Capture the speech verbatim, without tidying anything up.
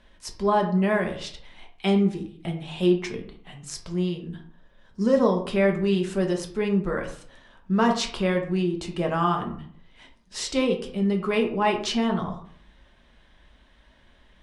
Its blood nourished envy and hatred and spleen. Little cared we for the spring birth, much cared we to get on. Stake in the great white channel,